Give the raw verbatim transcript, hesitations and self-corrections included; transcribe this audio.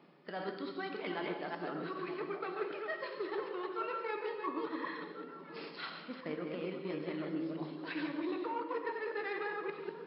Credo tu suegrella le dà solo. No, perché poi papá, ¿qué estás hablando? Solo mi amigo. Espero que él piense lo mismo. Ay, abuela, ¿cómo puedes pensar algo así?